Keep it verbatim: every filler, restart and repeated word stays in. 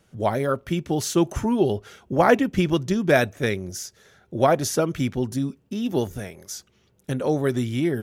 Why are people so cruel? Why do people do bad things? Why do some people do evil things? And over the years,